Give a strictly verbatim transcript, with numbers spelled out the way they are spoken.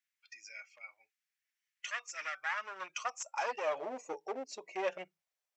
mit dieser Erfahrung. Trotz aller Warnungen, trotz all der Rufe umzukehren,